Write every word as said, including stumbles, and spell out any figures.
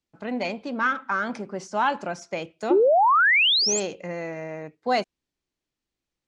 intraprendenti, ma ha anche questo altro aspetto che eh, può essere